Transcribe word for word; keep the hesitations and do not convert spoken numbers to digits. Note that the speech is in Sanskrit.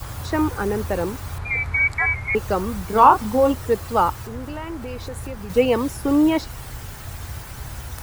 अनन्तरम् एकं ड्राप् गोल् कृत्वा इङ्ग्लेण्ड् देशस्य विजयं सुन्यश्च